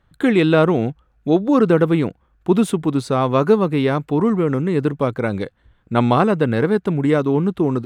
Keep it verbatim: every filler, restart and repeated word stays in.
மக்கள் எல்லாரும் ஒவ்வொரு தடவையும் புதுசு புதுசா வகை வகையா பொருள் வேணும்னு எதிர்பார்க்கறாங்க, நம்மால அத நிறைவேத்த முடியாதோன்னு தோணுது.